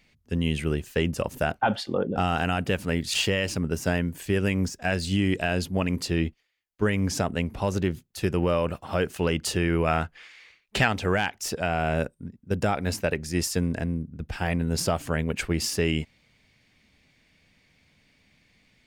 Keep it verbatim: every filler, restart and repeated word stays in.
the news really feeds off that. Absolutely. Uh, and I definitely share some of the same feelings as you, as wanting to bring something positive to the world, hopefully to uh, counteract uh, the darkness that exists and, and the pain and the suffering which we see.